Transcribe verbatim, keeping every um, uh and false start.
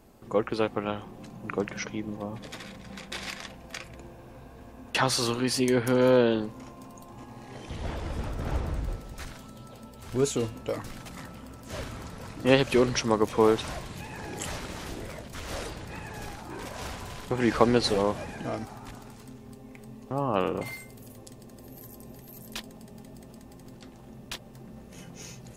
Gold gesagt, weil er in Gold geschrieben war. Ich hasse so riesige Höhlen. Wo bist du? Da. Ja, ich hab die unten schon mal gepult. Ich hoffe, die kommen jetzt so auf. Nein. Ah, Alter.